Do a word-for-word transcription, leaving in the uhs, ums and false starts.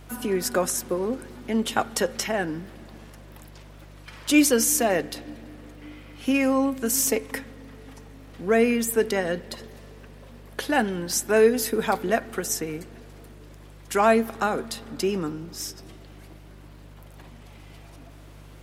Matthew's Gospel in chapter ten. Jesus said, "Heal the sick, raise the dead, cleanse those who have leprosy, drive out demons."